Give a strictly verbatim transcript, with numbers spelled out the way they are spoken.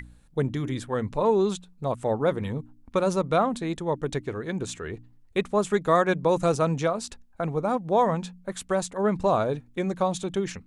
When duties were imposed, not for revenue, but as a bounty to a particular industry, it was regarded both as unjust and without warrant expressed or implied in the Constitution.